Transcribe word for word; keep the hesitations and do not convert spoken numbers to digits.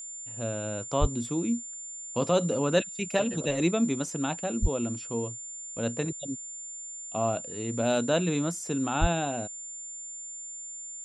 آه، طه الدسوقي. هو طه الد- هو ده اللي فيه كلب تقريبا، بيمثل معاه كلب ولا مش هو؟ ولا التاني ده؟ اه، يبقى ده اللي بيمثل معاه.